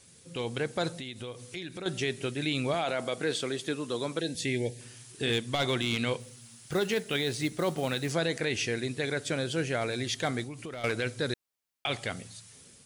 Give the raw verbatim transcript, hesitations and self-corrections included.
ottobre è partito il progetto di lingua araba presso l'Istituto Comprensivo eh, Bagolino, progetto che si propone di fare crescere l'integrazione sociale e gli scambi culturali del territorio alcamese.